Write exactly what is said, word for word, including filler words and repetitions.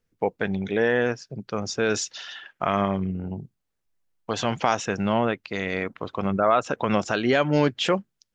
pop en inglés, entonces, am, pues son fases, ¿no? De que, pues cuando andaba, cuando salía mucho.